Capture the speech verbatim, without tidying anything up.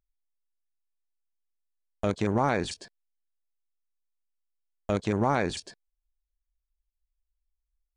Accurized. Accurized.